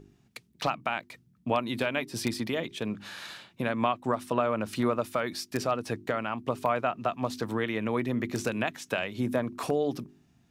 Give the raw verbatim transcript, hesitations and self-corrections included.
clap back, why don't you donate to C C D H? And, you know, Mark Ruffalo and a few other folks decided to go and amplify that. That must have really annoyed him, because the next day he then called